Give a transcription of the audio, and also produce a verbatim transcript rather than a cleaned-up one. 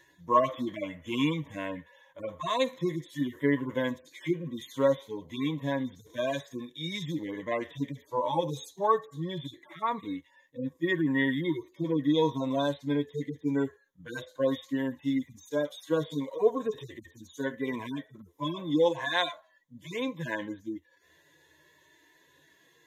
brought to you by Game Time. Uh, buying tickets to your favorite events shouldn't be stressful. Game Time is the fast and easy way to buy tickets for all the sports, music, comedy, and theater near you with killer deals on last-minute tickets and their best price guarantee. You can stop stressing over the tickets and start getting hyped for the fun you'll have. Game Time is the